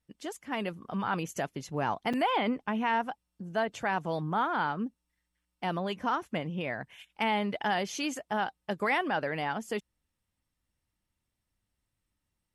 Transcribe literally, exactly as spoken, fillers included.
just kind of mommy stuff as well. And then I have the travel mom, Emily Kaufman, here. And uh, she's uh, a grandmother now, so